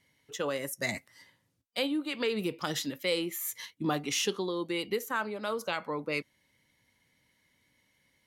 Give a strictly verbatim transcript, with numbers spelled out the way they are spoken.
Put your ass back. And you get maybe get punched in the face. You might get shook a little bit. This time your nose got broke, baby.